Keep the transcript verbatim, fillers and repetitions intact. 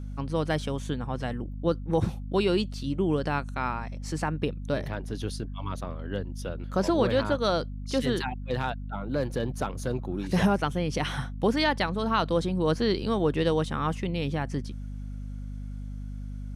之后再修饰，然后再录。我我我有一集录了大概十三遍，对，你看这就是妈妈桑的认真。可是我觉得这个就是现在为他认真掌声鼓励一下，要掌声一下，不是要讲说他有多辛苦，而是因为我觉得我想要训练一下自己。